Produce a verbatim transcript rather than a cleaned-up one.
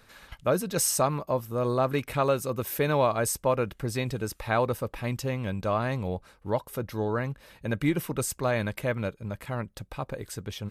Those are just some of the lovely colours of the whenua I spotted presented as powder for painting and dyeing or rock for drawing in a beautiful display in a cabinet in the current Te Papa exhibition